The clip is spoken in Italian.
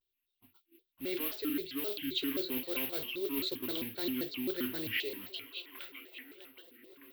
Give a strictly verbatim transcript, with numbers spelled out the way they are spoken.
Nei boschi di cibo sono foraggiuri sopra montagne azzurre e manescenti.